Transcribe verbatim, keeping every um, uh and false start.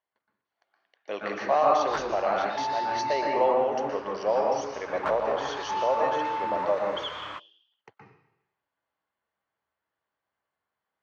Pel que fa als seus paràsits, la llista inclou molts protozous, trematodes, cestodes i nematodes.